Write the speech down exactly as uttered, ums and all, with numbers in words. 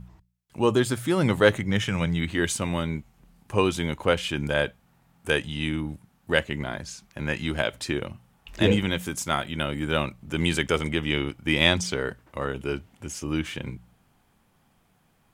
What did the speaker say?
Well, there's a feeling of recognition when you hear someone posing a question that that you recognize and that you have too. And yeah. even if it's not, you know, you don't, the music doesn't give you the answer or the, the solution,